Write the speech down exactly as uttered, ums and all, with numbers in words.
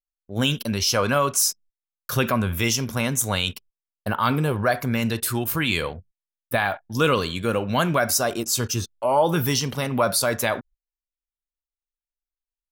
link in the show notes. Click on the Vision Plans link, and I'm going to recommend a tool for you that literally you go to one website, it searches all the Vision Plan websites at